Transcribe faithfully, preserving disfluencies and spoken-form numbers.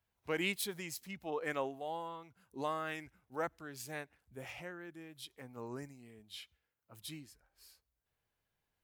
But each of these people in a long line represent the heritage and the lineage of Jesus.